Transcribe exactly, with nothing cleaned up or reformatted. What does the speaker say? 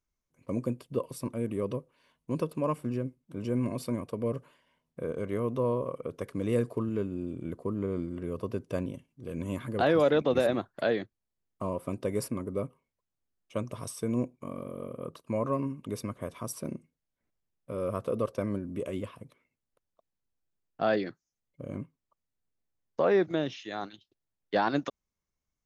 انت ممكن تبدأ اصلا اي رياضة وانت بتتمرن في الجيم. الجيم اصلا يعتبر آه، رياضة تكميلية لكل ال... لكل الرياضات التانية، لان هي حاجة ايوه، بتحسن رياضه دائمه، جسمك. ايوه. اه، فانت جسمك ده عشان تحسنه آه، تتمرن جسمك هيتحسن، آه، هتقدر تعمل بيه اي حاجة. ايوه. فاهم؟ طيب ماشي يعني. يعني انت